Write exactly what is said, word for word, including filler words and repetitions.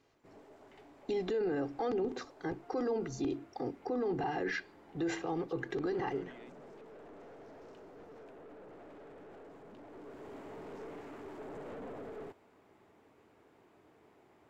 Il demeure en outre un colombier en colombage de forme octogonale.